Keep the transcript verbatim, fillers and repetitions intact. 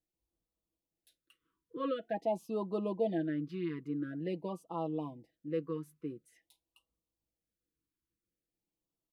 Ụlọ kachasị ogologo na Nigeria dị na Lagos Island, Lagos State.